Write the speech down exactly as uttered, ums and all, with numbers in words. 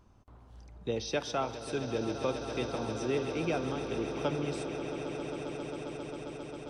Les chercheurs turcs de l'époque prétendirent également que les premiers